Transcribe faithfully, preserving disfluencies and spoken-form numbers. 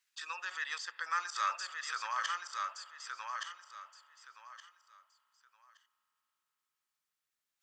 que não deveriam ser penalizados. Não deveriam Você não ser acha? penalizados. Você não acha? Você não acha?